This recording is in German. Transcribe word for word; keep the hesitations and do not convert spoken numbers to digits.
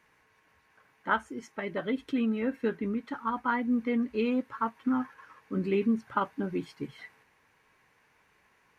Das ist bei der Richtlinie für die mitarbeitenden Ehepartner und Lebenspartner wichtig.